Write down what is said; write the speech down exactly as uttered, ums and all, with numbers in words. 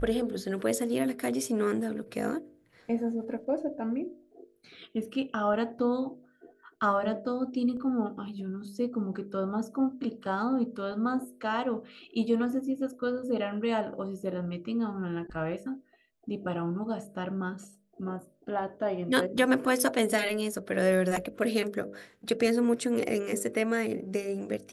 Por ejemplo, usted no puede salir a la calle si no anda bloqueador. Esa es otra cosa también. Es que ahora todo, ahora todo tiene como, ay, yo no sé, como que todo es más complicado y todo es más caro. Y yo no sé si esas cosas serán real o si se las meten a uno en la cabeza y para uno gastar más, más plata y No, entonces, yo me he puesto a pensar en eso, pero de verdad que, por ejemplo, yo pienso mucho en, en este tema de, de invertir